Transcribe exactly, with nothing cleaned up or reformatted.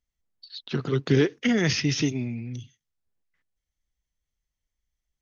Yo creo que eh, sí, sin,